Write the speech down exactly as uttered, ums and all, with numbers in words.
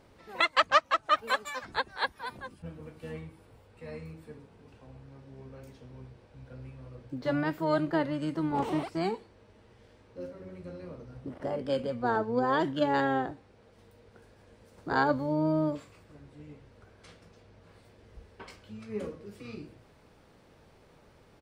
जब मैं फोन कर रही थी तुम ऑफिस से कर गए थे, बाबू आ गया। बाबू